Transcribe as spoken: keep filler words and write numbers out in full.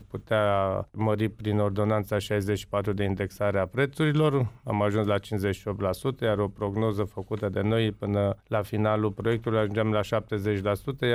putea mări prin ordonanța șaizeci și patru de indexare a prețurilor. Am ajuns la cincizeci și opt la sută, iar o prognoză făcută de noi până la finalul proiectului ajungem la șaptezeci la sută.